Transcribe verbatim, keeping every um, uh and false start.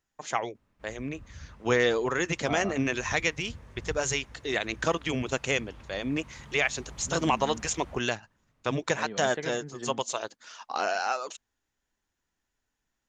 بعرفش اعوم، فاهمني؟ واوريدي كمان اه. ان الحاجه دي بتبقى زي ك- يعني كارديو متكامل، فاهمني؟ ليه؟ عشان انت بتستخدم عضلات امم. جسمك كلها، فممكن ايوه، حتى انت ت- كده بتنزل جيم. تظبط صحتك. آه،